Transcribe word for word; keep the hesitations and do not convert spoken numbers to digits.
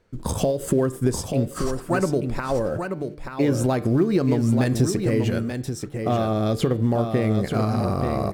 call forth this call incredible, forth this power incredible power is like really a momentous like really occasion, a momentous occasion. Uh, sort of marking, uh, sort of marking